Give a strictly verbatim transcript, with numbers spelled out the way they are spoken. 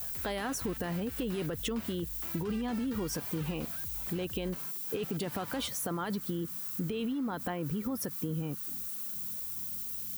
कयास होता है कि ये बच्चों की गुड़ियां भी हो सकती हैं, लेकिन एक जफाकश समाज की देवी माताएं भी हो सकती हैं।